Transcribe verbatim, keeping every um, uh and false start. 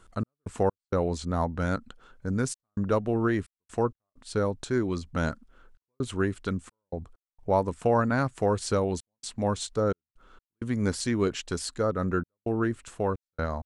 Another foresail was now bent, and this time double reefed. The foretopsail too was bent, close reefed and furled, while the fore and aft foresail was once more stowed, leaving the Sea Witch to scud under double reefed foresail.